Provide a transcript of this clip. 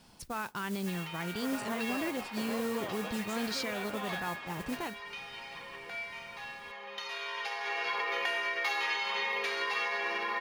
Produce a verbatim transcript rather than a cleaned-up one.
spot on in your writings, and I wondered if you would be willing to share a little bit about that. I think that